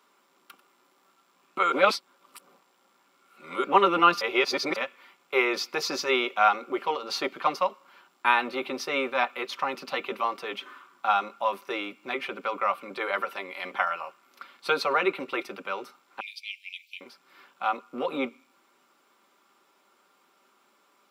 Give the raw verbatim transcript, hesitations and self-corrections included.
One of the nice here is this is the, um, we call it the super console, and you can see that it's trying to take advantage um, of the nature of the build graph and do everything in parallel. So it's already completed the build, and it's now running things. Um, what you